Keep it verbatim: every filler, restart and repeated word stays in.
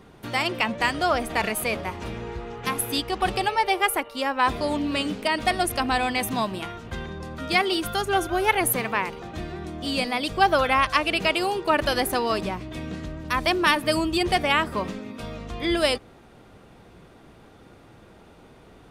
Me está encantando esta receta. Así que ¿por qué no me dejas aquí abajo un me encantan los camarones momia? Ya listos, los voy a reservar. Y en la licuadora agregaré un cuarto de cebolla, además de un diente de ajo. Luego